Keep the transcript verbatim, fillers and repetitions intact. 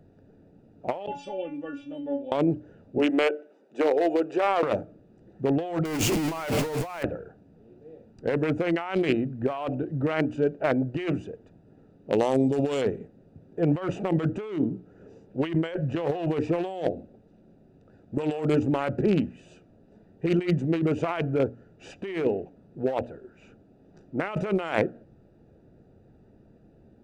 Also in verse number one, we met Jehovah Jireh. The Lord is my provider. Everything I need, God grants it and gives it along the way. In verse number two, we met Jehovah Shalom. The Lord is my peace. He leads me beside the still waters. Now tonight,